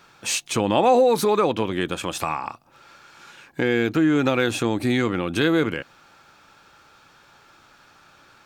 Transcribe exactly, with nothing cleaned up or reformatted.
出張生放送でお届けいたしました、えー、というナレーションを金曜日の ジェイウェーブ で